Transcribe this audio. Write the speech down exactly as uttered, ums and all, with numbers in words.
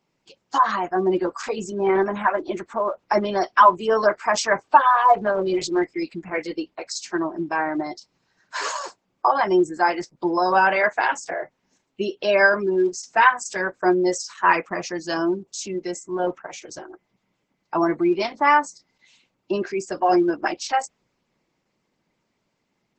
Get five. I'm going to go crazy, man. I'm going to have an interpolar, I mean, an alveolar pressure of five millimeters of mercury compared to the external environment. All that means is I just blow out air faster. The air moves faster from this high pressure zone to this low pressure zone. I want to breathe in fast, increase the volume of my chest,